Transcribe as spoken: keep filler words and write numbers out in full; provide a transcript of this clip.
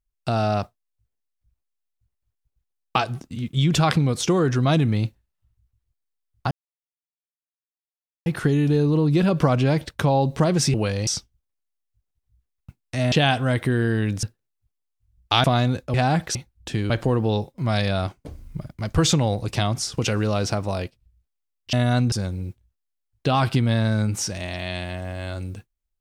uh, I, you talking about storage reminded me. I, I created a little GitHub project called Privacy Ways, and chat records. I find hacks to my portable, my uh, my, my personal accounts, which I realize have like and and documents and